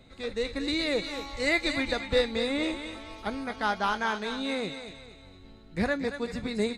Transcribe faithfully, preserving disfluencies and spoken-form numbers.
के देख लिए, एक भी डब्बे में अन्न का दाना नहीं है, घर में कुछ भी नहीं